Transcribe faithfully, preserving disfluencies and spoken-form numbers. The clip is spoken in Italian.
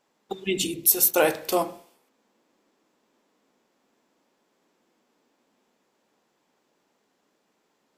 Amicizia, stretto.